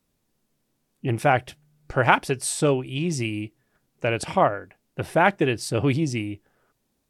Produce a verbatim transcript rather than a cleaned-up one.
In fact, perhaps it's so easy that it's hard. The fact that it's so easy